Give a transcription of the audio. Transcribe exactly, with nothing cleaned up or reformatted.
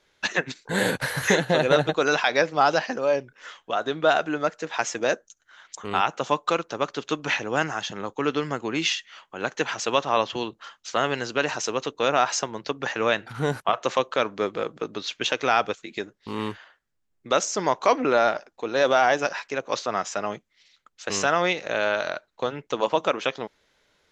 فكتبت كل الحاجات ما عدا حلوان. وبعدين بقى قبل ما اكتب حاسبات مم. قعدت افكر، طب اكتب طب حلوان عشان لو كل دول ما جوليش، ولا اكتب حاسبات على طول؟ اصل انا بالنسبه لي حاسبات القاهره احسن من طب حلوان. قعدت افكر ب... ب... ب... بشكل عبثي كده. مم. بس ما قبل الكليه بقى عايز احكي لك اصلا على الثانوي. في مم. الثانوي آه كنت بفكر بشكل